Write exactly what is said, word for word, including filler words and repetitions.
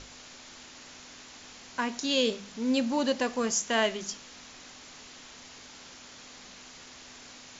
Окей, не буду такое ставить.